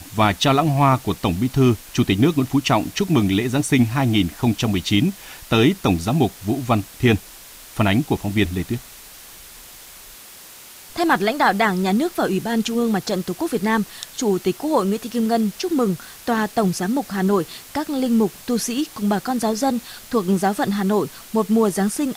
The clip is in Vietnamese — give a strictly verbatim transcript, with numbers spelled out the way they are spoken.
và trao lãng hoa của Tổng Bí thư, Chủ tịch nước Nguyễn Phú Trọng chúc mừng lễ Giáng sinh hai nghìn không trăm mười chín tới Tổng Giám mục Vũ Văn Thiên. Phản ánh của phóng viên Lê Tuyết. Thay mặt lãnh đạo Đảng, Nhà nước và Ủy ban Trung ương Mặt trận Tổ quốc Việt Nam, Chủ tịch Quốc hội Nguyễn Thị Kim Ngân chúc mừng Tòa Tổng Giám mục Hà Nội, các linh mục, tu sĩ cùng bà con giáo dân thuộc Giáo phận Hà Nội một mùa Giáng sinh